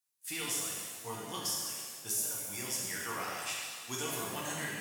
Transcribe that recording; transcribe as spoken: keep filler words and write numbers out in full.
feels like, or looks like the set of wheels in your garage. With over one hundred